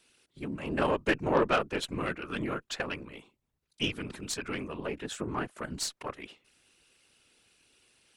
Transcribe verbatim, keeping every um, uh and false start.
You may know a bit more about this murder than you're telling me, even considering the latest from my friend Spotty.